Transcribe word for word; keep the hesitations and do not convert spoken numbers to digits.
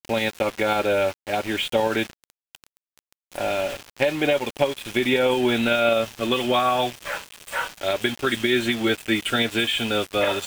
plant I've got uh, out here started. Uh, hadn't been able to post a video in uh, a little while. I've uh, been pretty busy with the transition of uh, the